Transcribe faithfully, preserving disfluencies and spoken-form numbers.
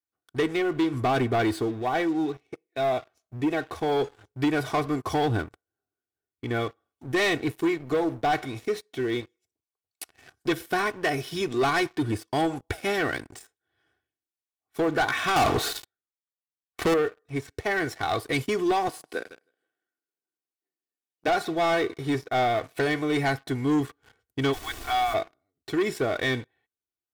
They never been body body. So why will uh, Dina call Dina's husband call him? You know. Then if we go back in history, the fact that he lied to his own parents for that house, for his parents' house, and he lost it. That's why his uh, family has to move, you know, with uh, Teresa. And